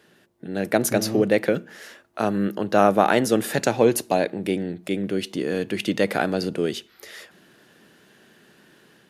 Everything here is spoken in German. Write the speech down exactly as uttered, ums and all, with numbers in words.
Eine ganz, ganz mhm. hohe Decke. Um, und da war ein so ein fetter Holzbalken ging, ging durch die, äh, durch die Decke einmal so durch.